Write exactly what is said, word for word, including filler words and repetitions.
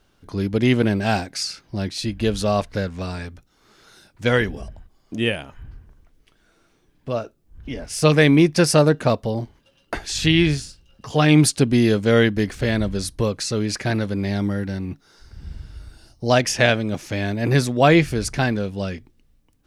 But even in X, like, she gives off that vibe very well. Yeah. But, yeah, so they meet this other couple. She claims to be a very big fan of his book, so he's kind of enamored and likes having a fan. And his wife is kind of like,